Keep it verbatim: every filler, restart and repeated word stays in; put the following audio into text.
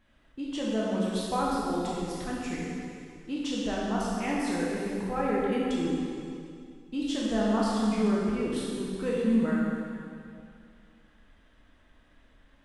Each of them was responsible to his country. Each of them must answer if inquired into. Each of them must endure abuse with good humor.